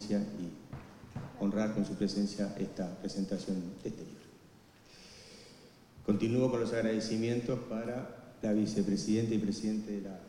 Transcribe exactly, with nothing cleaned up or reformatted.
y honrar con su presencia esta presentación de este libro. Continúo con los agradecimientos para la vicepresidenta y presidente de la